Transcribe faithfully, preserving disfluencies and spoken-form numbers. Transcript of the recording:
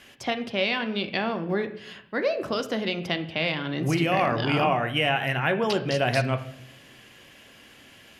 ten K on you. Oh, we're we're getting close to hitting ten K on Instagram. We are, though. we are, yeah. And I will admit, I have not.